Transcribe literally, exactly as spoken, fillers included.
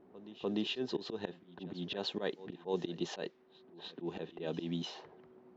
conditions also have to be just right before they decide to have their babies